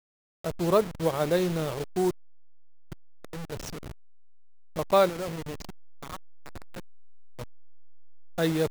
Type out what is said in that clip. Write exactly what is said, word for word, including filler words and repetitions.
أترد علينا عقول فقال له أن